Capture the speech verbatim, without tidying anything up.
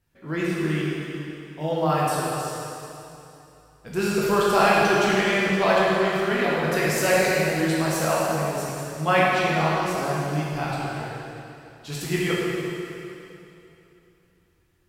Read three online service. If this is the first time that you're tuning in to Project Read three, I'm going to take a second to introduce myself. My name is Mike Gianakis. I'm the lead pastor here. Just to give you a